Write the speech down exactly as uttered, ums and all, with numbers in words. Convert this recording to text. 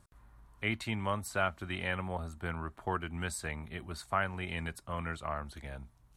Eighteen months after the animal has been reported missing, it was finally in its owner's arms again.